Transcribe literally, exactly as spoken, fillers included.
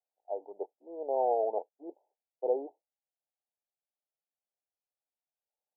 algún destino, unos tips por ahí.